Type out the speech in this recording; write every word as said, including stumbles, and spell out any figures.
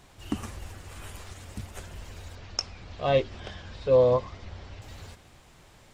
Alright, so